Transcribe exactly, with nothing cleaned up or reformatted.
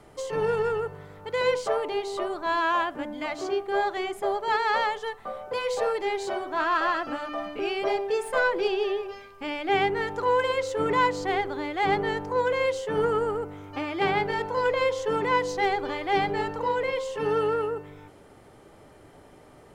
Choux, des choux, des choux raves, de la chicorée sauvage, des choux, des choux raves, une pissenlit. Elle aime trop les choux, la chèvre, elle aime trop les choux. Elle aime trop les choux, la chèvre, elle aime trop les choux.